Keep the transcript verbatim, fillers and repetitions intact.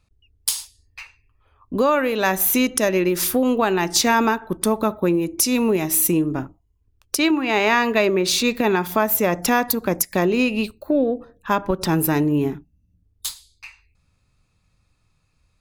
Goli la sita lilifungwa na Chama kutoka kwenye timu ya Simba. Timu ya Yanga imeshika nafasi ya tatu katika ligi kuu hapo Tanzania.